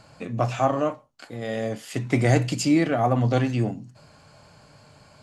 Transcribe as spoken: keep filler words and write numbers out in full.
بتحرك آه، في اتجاهات كتير على مدار اليوم.